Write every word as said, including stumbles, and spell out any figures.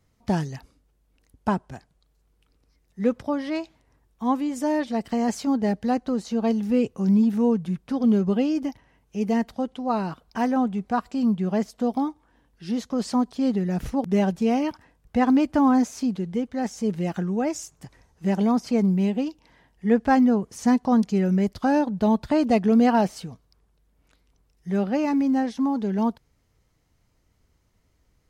Pape. Le projet envisage la création d'un plateau surélevé au niveau du tournebride et d'un trottoir allant du parking du restaurant jusqu'au sentier de la Fourberdière, permettant ainsi de déplacer vers l'ouest, vers l'ancienne mairie, le panneau cinquante kilomètres heure d'entrée d'agglomération. Le réaménagement de l'entrée